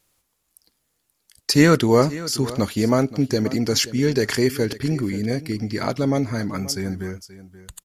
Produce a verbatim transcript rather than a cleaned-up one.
Theodor sucht noch jemanden, der mit ihm das Spiel der Krefeld Pinguine gegen die Adler Mannheim ansehen will.